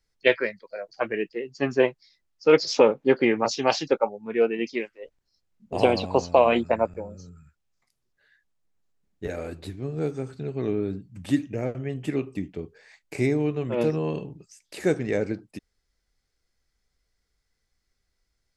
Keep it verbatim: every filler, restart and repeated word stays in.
ひゃくえんとかでも食べれて、全然、それこそよく言うマシマシとかも無料でできるんで、めちゃめちゃコスパはいいかなって思います。いや、自分が学生の頃、ラーメン二郎っていうと、慶応の水戸の近くにあるって